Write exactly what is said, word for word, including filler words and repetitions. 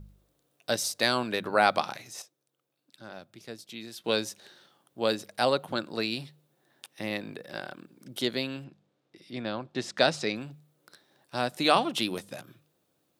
astounded rabbis uh, because Jesus was was eloquently and um, giving, you know, discussing uh, theology with them.